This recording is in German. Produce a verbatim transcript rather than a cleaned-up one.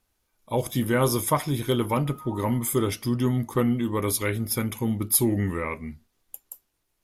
Auch diverse fachlich relevante Programme für das Studium können über das Rechenzentrum bezogen werden.